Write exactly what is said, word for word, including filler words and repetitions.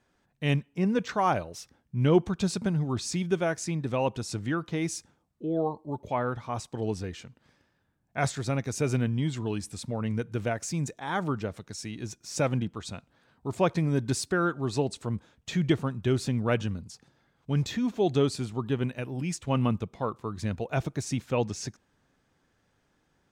And in the trials, no participant who received the vaccine developed a severe case or required hospitalization. AstraZeneca says in a news release this morning that the vaccine's average efficacy is seventy percent, reflecting the disparate results from two different dosing regimens. When two full doses were given at least one month apart, for example, efficacy fell to six.